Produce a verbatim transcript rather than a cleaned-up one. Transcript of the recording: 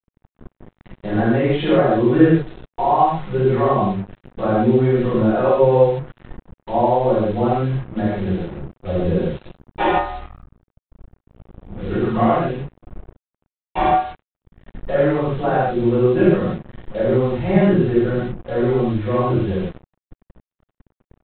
And I make sure I lift off the drum by moving from the elbow all as one mechanism, like this. Different margin. Everyone's slap is a little different. Everyone's hand is different. Everyone's drum is different.